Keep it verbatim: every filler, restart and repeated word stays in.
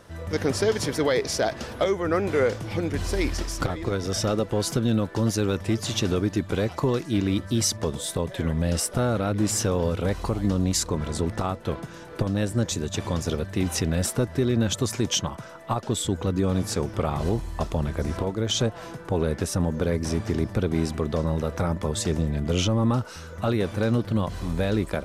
Kako je za sada postavljeno, konzervativci će dobiti preko ili ispod stotinu mesta, radi se o rekordno niskom rezultatu. To ne znači da će konzervativci nestati ili nešto slično. Ako su kladionice u pravu, a ponekad i pogreše, pogledajte samo Brexit ili prvi izbor Donalda Trumpa u Sjedinjenim državama, ali je trenutno velika